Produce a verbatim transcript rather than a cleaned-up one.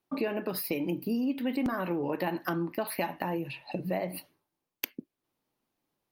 Swyddogion y bwthyn i gyd wedi marw o dan amgylchiadau rhyfedd.